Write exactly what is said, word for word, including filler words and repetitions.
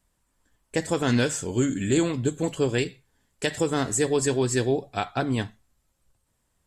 quatre-vingt-neuf rue Léon Depontreray, quatre-vingts, zéro zéro zéro à Amiens